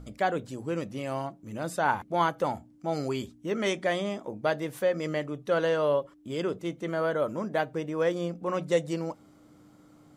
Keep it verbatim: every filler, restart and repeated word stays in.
ikaro jiwenu dion minosa poaton monwe ye me kayin ogbade fe mi medu tole yo ye ro tete mewero nu dagbedi weyin bono jejinu